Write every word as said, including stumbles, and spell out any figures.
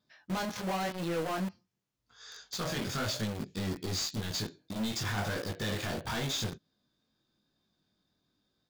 Month one, year one? So I think the first thing is, is you know, to, you need to have a, a dedicated page to